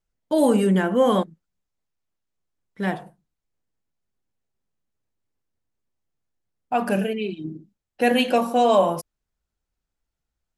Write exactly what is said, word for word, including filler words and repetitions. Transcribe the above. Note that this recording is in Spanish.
Uy, una bomba, claro. Oh, qué rico. Qué rico, Jos.